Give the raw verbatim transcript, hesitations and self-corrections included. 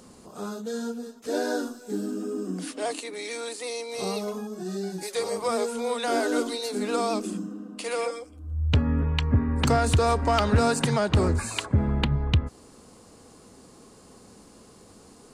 I'll never tell you. Now keep using me. You tell me boy phone, I don't believe you love. Killer. Can't stop, I'm lost in my thoughts.